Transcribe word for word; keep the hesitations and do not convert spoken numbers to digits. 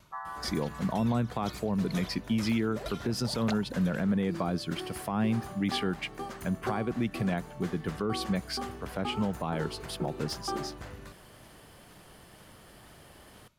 Seal, an online platform that makes it easier for business owners and their M and A advisors to find, research, and privately connect with a diverse mix of professional buyers of small businesses.